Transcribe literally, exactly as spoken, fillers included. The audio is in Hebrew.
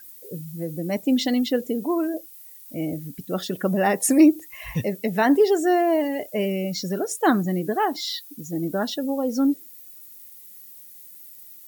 ובאמת עם שנים של תרגול, ופיתוח של קבלה עצמית, הבנתי שזה, שזה לא סתם, זה נדרש, זה נדרש עבור האיזון.